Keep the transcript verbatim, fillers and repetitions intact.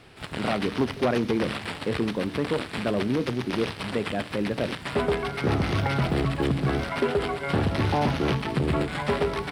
Radio Club quaranta y dos és un consejo de la Unió de Botiguers de Castelldefels.